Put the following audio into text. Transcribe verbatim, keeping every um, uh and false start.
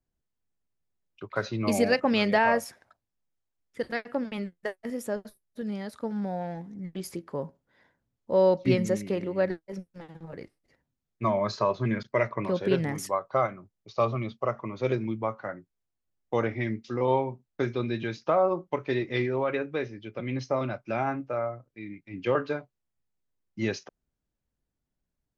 Yo casi ¿Y si no, no he viajado. recomiendas, si recomiendas Estados Unidos como turístico o piensas que hay Sí, lugares mejores? no, Estados Unidos para ¿Qué conocer es muy opinas? bacano. Estados Unidos para conocer es muy bacano. Por ejemplo, pues donde yo he estado, porque he ido varias veces, yo también he estado en Atlanta, en, en Georgia, y he